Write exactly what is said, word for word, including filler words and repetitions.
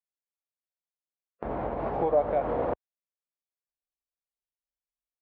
furacán